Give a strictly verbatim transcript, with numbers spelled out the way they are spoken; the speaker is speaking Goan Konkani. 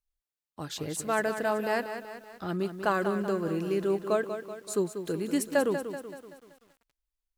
अशेंच वाडत रावल्यार आमी काडून दवरिल्ली रोकड सोंपतली दिसता रूप.